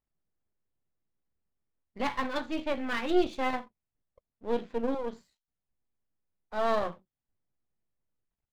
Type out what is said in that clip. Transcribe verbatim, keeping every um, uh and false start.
لا انا قصدي في المعيشة والفلوس. اه